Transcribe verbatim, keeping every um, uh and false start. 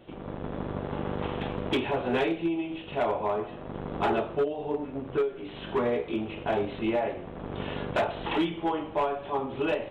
It has an eighteen inch tail height and a four hundred thirty square inch A C A. That's three point five times less